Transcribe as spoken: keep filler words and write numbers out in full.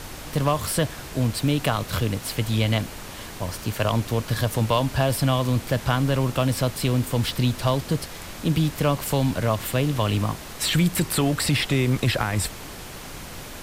erwachsen und mehr Geld können zu verdienen. Was die Verantwortlichen vom Bahnpersonal und der Pendlerorganisation vom Streit halten, im Beitrag von Raphael Wallimann. Das Schweizer Zugsystem ist eins